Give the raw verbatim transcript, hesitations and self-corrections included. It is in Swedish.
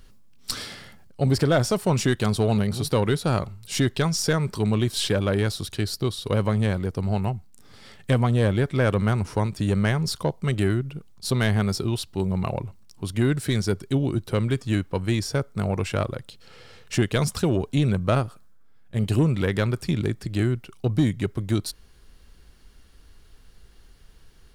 Om vi ska läsa från kyrkans ordning så står det ju så här. Kyrkans centrum och livskälla är Jesus Kristus och evangeliet om honom. Evangeliet leder människan till gemenskap med Gud som är hennes ursprung och mål. Hos Gud finns ett outtömligt djup av vishet, nåd och kärlek. Kyrkans tro innebär en grundläggande tillit till Gud och bygger på Guds